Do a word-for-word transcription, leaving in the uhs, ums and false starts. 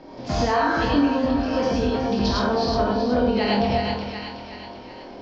Là, e quindi con tutti questi, diciamo, solo di garanzia